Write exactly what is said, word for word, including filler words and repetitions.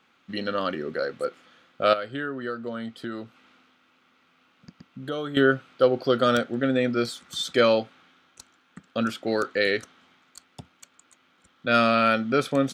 being an audio guy, but uh, here we are going to go here, double click on it. We're going to name this Skel underscore A. Now this one's